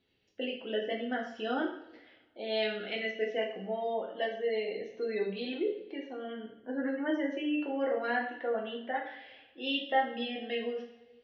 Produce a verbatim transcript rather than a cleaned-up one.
películas de animación, eh, en especial como las de Estudio Ghibli, que son es una animación así como romántica, bonita, y también me gusta